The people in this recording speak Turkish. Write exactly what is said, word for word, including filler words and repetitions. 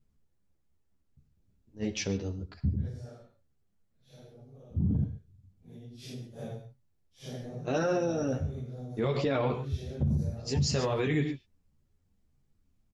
Ne çaydanlık? Ha, yok ya o bizim semaveri götür.